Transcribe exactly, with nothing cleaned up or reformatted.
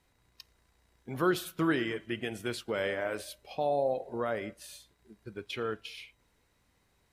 In verse three, it begins this way, as Paul writes to the church